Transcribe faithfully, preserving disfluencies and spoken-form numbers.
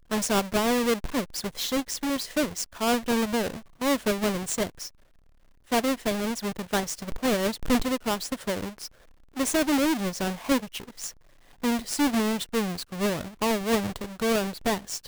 I saw briarwood pipes with Shakespeare's face carved on the bowl, all for one and six. Feather fans with advice to the players printed across the folds, the seven ages on handkerchiefs, and souvenir spoons galore, all worn to Gorham's best,